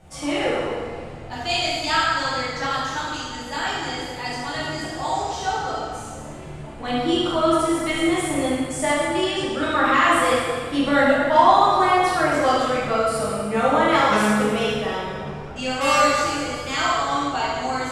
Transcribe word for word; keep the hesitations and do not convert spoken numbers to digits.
Two. A famous yacht builder, John Trumpy, designed this as one of his own showboats. When he closed his business in the seventies, rumor has it, he burned all plans for his luxury boats so no one else could make them. The Aurora two